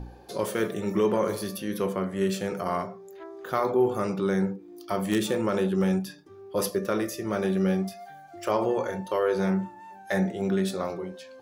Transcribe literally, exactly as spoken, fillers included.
offered in Global Institute of Aviation are cargo handling, aviation management, hospitality management, travel and tourism, and English language.